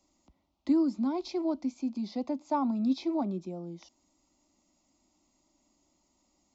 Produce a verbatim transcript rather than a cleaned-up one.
Ты узнай, чего ты сидишь, этот самый ничего не делаешь.